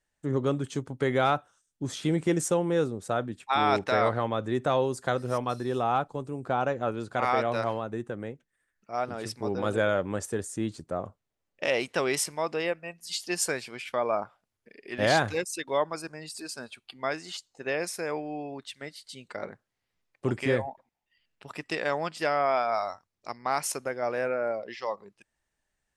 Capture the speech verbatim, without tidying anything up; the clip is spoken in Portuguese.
jogando, tipo, pegar os times que eles são mesmo, sabe? Tipo, Ah, pegar o tá. Real Madrid, tá os caras do Real Madrid lá contra um cara, às vezes o cara Ah, pegar o Real tá. Madrid também, Ah, e não, esse tipo, modo é mas era legal. Manchester City e tal. É, então, esse modo aí é menos estressante, vou te falar. Ele É? estressa igual, mas é menos estressante. O que mais estressa é o Ultimate Team, cara. Por Porque é, quê? on- porque te- é onde a, a massa da galera joga.